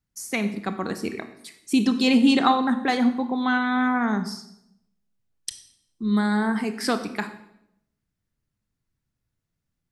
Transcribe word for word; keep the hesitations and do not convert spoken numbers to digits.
céntrica, por decirlo. Si tú quieres ir a unas playas un poco más, más exóticas,